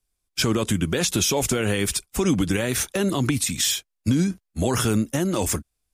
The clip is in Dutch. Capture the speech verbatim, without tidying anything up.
Zodat u de beste software heeft voor uw bedrijf en ambities. Nu, morgen en over